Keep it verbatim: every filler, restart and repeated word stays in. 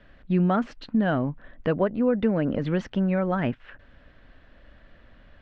You must know that what you are doing is risking your life.